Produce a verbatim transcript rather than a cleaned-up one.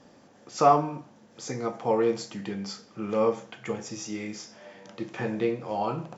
some Singaporean students love to join C C As depending on